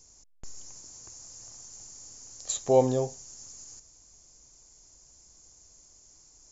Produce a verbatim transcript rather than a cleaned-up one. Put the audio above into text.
вспомнил